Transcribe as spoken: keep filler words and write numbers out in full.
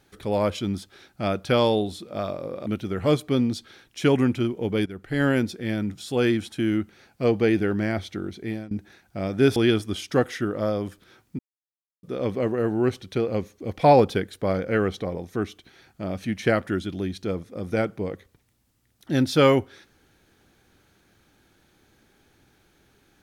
Colossians uh, tells uh, to their husbands, children to obey their parents, and slaves to obey their masters. And uh, this is the structure of of, of, Aristotle, of, of politics by Aristotle, the first uh, few chapters at least of, of that book. And so